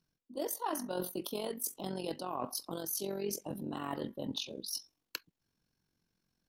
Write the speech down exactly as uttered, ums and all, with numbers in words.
This has both the kids and the adults on a series of mad adventures.